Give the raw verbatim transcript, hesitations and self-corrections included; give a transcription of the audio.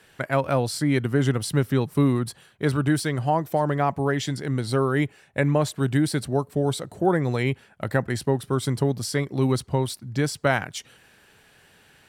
L L C, a division of Smithfield Foods, is reducing hog farming operations in Missouri and must reduce its workforce accordingly, a company spokesperson told the Saint Louis Post-Dispatch.